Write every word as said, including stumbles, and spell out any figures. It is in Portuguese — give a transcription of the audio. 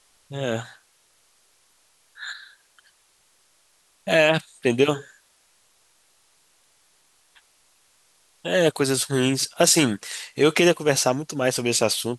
É, é, entendeu? É, coisas ruins. Assim, eu queria conversar muito mais sobre esse assunto,